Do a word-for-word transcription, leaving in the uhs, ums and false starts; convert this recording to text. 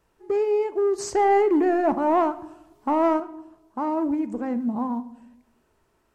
Des rousselles, ah, ah, ah oui vraiment.